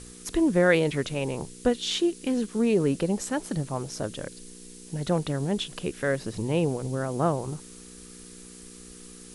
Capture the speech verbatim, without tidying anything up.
It's been very entertaining, but she is really getting sensitive on the subject, and I don't dare mention Kate Ferris's name when we're alone.